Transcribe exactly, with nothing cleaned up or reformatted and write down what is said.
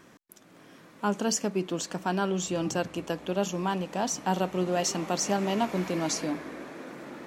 Altres capítols que fan al·lusions a arquitectures romàniques es reprodueixen parcialment a continuació.